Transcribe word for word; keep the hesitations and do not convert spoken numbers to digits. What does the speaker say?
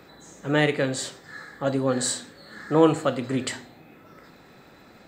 Americans are the ones known for the grit.